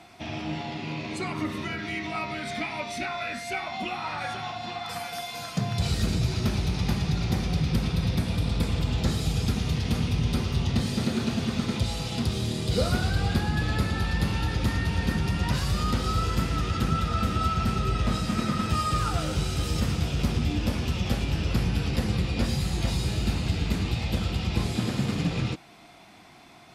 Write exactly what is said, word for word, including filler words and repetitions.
Suckers for me, love is called Chalice of Blood.